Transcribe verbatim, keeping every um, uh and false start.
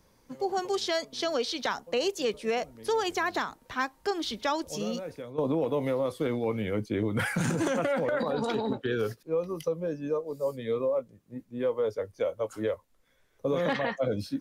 不婚不生，身为市长得解决。作为家长，他更是着急。我在想说，如果我都没有办法说服我女儿结婚，我要不然说服别人。有的时候陈佩琪要问到女儿说：“啊，你你你要不要想嫁？”她不要。他说他妈很辛